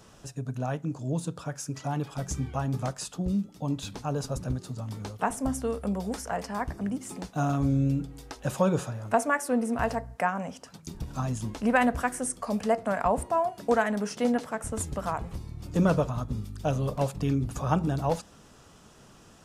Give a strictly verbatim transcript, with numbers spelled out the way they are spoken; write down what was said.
Wir begleiten große Praxen, kleine Praxen beim Wachstum und alles, was damit zusammengehört. Was machst du im Berufsalltag am liebsten? Ähm, Erfolge feiern. Was magst du in diesem Alltag gar nicht? Reisen. Lieber eine Praxis komplett neu aufbauen oder eine bestehende Praxis beraten? Immer beraten, also auf dem vorhandenen Aufbau.